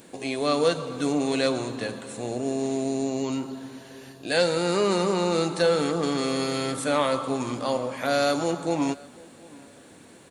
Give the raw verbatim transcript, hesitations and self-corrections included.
وودوا لو تكفرون لن تنفعكم أرحامكم